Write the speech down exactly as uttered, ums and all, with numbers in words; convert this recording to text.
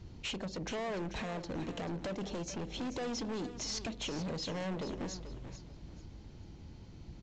She got a drawing pad and began dedicating a few days a week to sketching her surroundings.